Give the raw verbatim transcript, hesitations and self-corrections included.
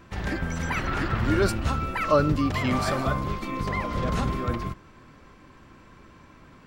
You just un-D Q'd someone.